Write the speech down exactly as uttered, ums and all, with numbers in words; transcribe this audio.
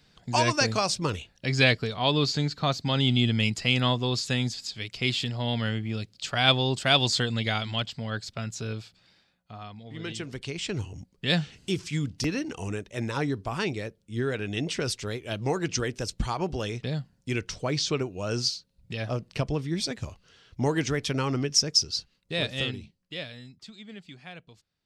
Exactly. All of that costs money. Exactly. All those things cost money. You need to maintain all those things. If it's a vacation home or maybe like travel. Travel certainly got much more expensive. Um, over you mentioned the, vacation home. Yeah. If you didn't own it and now you're buying it, you're at an interest rate, a mortgage rate that's probably yeah. you know twice what it was yeah. a couple of years ago. Mortgage rates are now in the mid sixes. Yeah, and yeah, and two, even if you had it before.